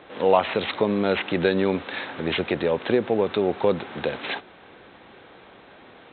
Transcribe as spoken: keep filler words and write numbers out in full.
laserskom skidanju visoke dioptrije, pogotovo kod dece.